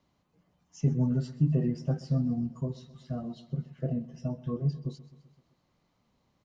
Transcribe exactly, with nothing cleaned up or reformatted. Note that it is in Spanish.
Según los criterios taxonómicos usados por diferentes autores, poseen